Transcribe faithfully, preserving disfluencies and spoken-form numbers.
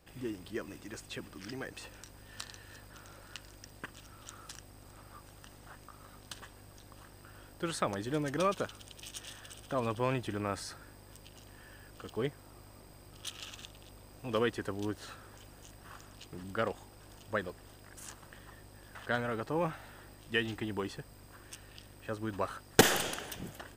Дяденьке явно интересно, чем мы тут занимаемся. То же самое, зеленая граната. Там наполнитель у нас какой? Ну, давайте это будет горох. Байдал. Камера готова. Дяденька, не бойся. Сейчас будет бах.